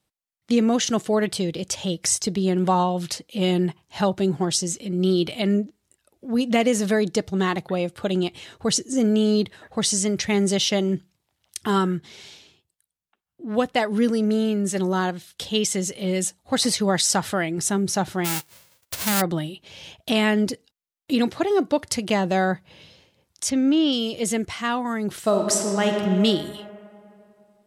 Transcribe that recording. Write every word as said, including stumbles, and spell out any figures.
the emotional fortitude it takes to be involved in helping horses in need. And we that is a very diplomatic way of putting it. Horses in need, horses in transition. Um, what that really means in a lot of cases is horses who are suffering, some suffering terribly. And, you know, putting a book together, to me, is empowering folks like me